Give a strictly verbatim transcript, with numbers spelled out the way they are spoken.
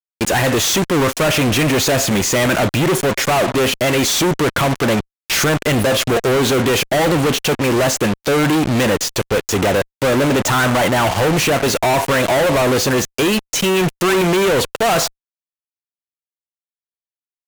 I had the super refreshing ginger sesame salmon, a beautiful trout dish, and a super comforting shrimp and vegetable orzo dish, all of which took me less than thirty minutes to put together. For a limited time right now, Home Chef is offering all of our listeners eighteen free meals, plus